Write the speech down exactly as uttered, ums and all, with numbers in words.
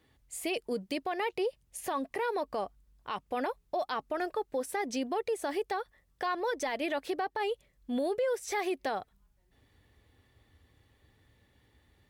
ସେ ଉଦ୍ଦୀପନାଟି ସଂକ୍ରାମକ। ଆପଣ ଓ ଆପଣଙ୍କ ପୋଷା ଜୀବଟି ସହିତ କାମ ଜାରି ରଖିବା ପାଇଁ ମୁଁ ବି ଉତ୍ସାହିତ।